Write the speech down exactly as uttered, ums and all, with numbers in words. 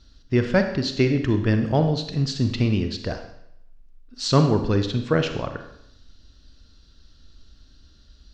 The effect is stated to have been almost instantaneous death. Some were placed in fresh water.